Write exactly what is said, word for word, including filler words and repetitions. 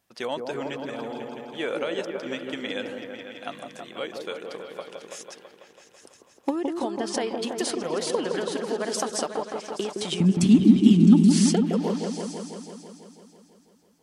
Att jag har inte hunnit med att göra jättemycket mer än att driva just företag faktiskt. Och hur det kom det sig, gick det så bra i Sollebrunn så du vågade satsa på ett gym till inom Sollebrunn?